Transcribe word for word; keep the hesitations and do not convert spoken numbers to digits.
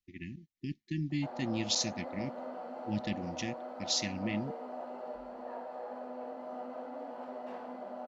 Negre pot també tenyir-se de groc o ataronjat parcialment